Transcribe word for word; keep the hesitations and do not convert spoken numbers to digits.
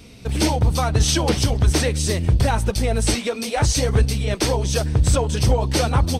The fuel providing short jurisdiction. Past the panacea, me, I share in the ambrosia. Soldier draw a gun, I pull